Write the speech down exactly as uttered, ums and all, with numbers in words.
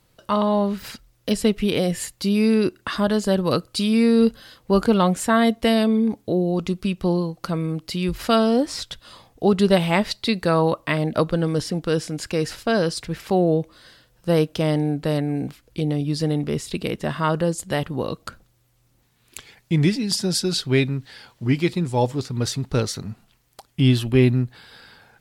of S A P S, do you, how does that work? Do you work alongside them, or do people come to you first, or do they have to go and open a missing persons case first before they can then, you know, use an investigator? How does that work? In these instances, when we get involved with a missing person, is when